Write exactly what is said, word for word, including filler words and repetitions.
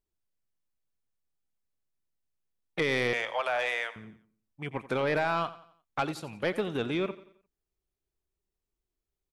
Eh, hola, eh, mi portero era Alison Becker de Liverpool.